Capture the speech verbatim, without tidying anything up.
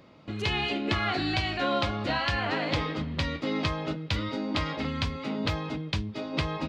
Take my little